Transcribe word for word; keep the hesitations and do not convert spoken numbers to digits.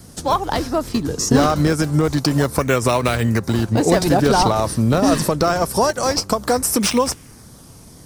Wir brauchen eigentlich über vieles. Ne? Ja, mir sind nur die Dinge von der Sauna hängen geblieben. Und ja wie wir klar. schlafen. Ne? Also von daher freut euch, kommt ganz zum Schluss.